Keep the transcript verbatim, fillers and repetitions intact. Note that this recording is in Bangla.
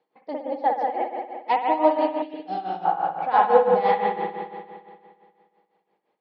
একটা জিনিস আছে অ্যাকোমোডেট ট্রাভেল ব্যান